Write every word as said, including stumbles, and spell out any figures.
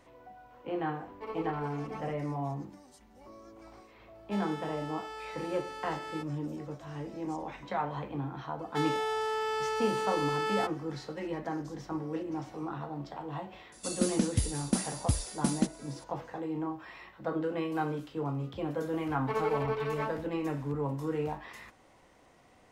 ina inaan dareemo inaan dareemo xurriyad aad ay muhiim iigu tahay inaan wax jeclahay inaan ahaado aniga still Salma haddii aan guursado iyo haddaan guursanba weli inaan Salma ahaadan jeclahay ma doonayo noloshayda inaan ku xiro qof islaameed mise qof kale ino haddaan doonayo inaan niikiyo waan niikiin haddaan doonayo inaan maqal waan maqal haddaan doonayo inaan guuro waan guuraya